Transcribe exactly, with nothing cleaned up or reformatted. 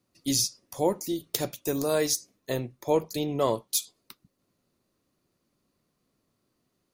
is partly capitalized and partly not.